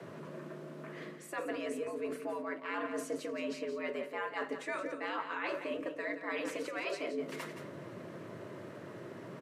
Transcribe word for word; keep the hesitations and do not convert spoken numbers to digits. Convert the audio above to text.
Somebody is moving forward out of a situation where they found out the truth about, I think, a third-party situation.